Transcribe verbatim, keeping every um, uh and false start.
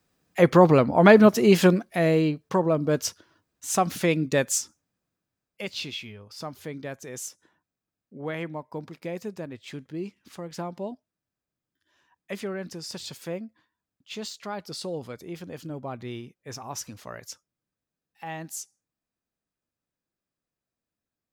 a problem, or maybe not even a problem, but something that itches you, something that is way more complicated than it should be, for example. If you're into such a thing, just try to solve it, even if nobody is asking for it. And